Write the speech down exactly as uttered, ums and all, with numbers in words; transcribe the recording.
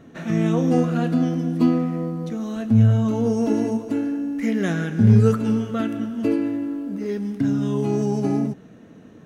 héo hắt cho nhau, thế là nước mắt đêm thâu.